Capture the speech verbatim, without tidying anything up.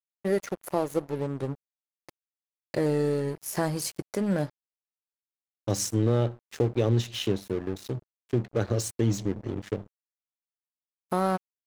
de çok fazla bulundum. Ee, sen hiç gittin mi? Aslında çok yanlış kişiye söylüyorsun. Çünkü ben aslında İzmir'deyim şu an. Aa,